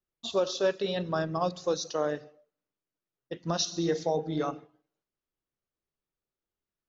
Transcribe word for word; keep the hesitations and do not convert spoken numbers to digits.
palms were sweaty and my mouth was dry. It must be a phobia.